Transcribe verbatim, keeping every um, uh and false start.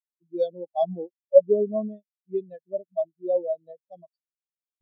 जो है वो काम हो और जो इन्होंने ये नेटवर्क बंद किया हुआ है नेट का मकसद